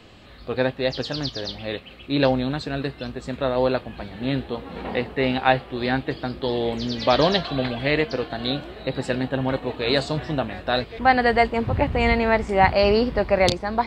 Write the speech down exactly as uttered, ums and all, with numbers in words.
porque es la actividad especialmente de mujeres. Y la Unión Nacional de Estudiantes siempre ha dado el acompañamiento este, a estudiantes, tanto varones como mujeres, pero también especialmente a las mujeres, porque ellas son fundamentales. Bueno, desde el tiempo que estoy en la universidad he visto que realizan bastante